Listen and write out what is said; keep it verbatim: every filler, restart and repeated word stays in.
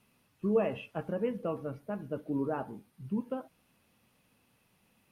Flueix a través dels estats de Colorado, d'Utah.